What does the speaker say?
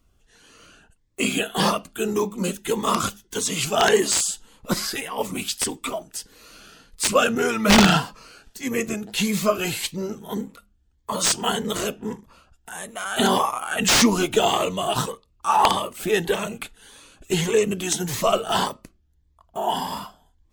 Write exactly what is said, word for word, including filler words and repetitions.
Ich hab genug mitgemacht, dass ich weiß, was hier auf mich zukommt. Zwei Müllmänner, die mir den Kiefer richten und aus meinen Rippen ein, ein, ein Schuhregal machen. Ah, vielen Dank. Ich lehne diesen Fall ab. Oh.